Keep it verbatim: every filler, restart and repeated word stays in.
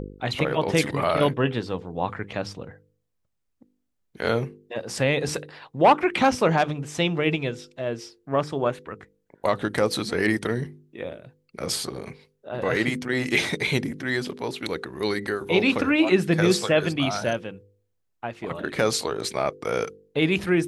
I think I'll take Mikal Bridges over Walker Kessler. Yeah. yeah say, say Walker Kessler having the same rating as as Russell Westbrook. Walker Kessler's eighty-three. Yeah. That's uh, but eighty-three. eighty-three is supposed to be like a really good role eighty-three player. Is the Kessler new seventy-seven. I feel Walker like Kessler is not that. eighty-three is